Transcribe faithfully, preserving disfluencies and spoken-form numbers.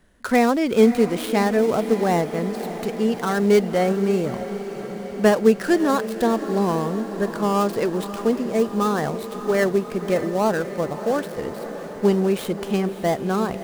crowded into the shadow of the wagons to eat our midday meal. But we could not stop long because it was twenty-eight miles to where we could get water for the horses when we should camp that night.